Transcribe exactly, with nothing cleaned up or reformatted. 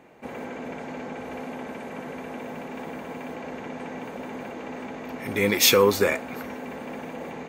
And then it shows that.